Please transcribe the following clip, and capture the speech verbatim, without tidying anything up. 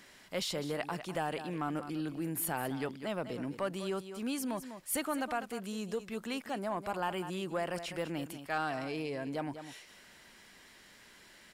e scegliere a chi dare in mano il guinzaglio. E va bene, un po' di ottimismo. Seconda parte di Doppio Clic, andiamo a parlare di guerra cibernetica e andiamo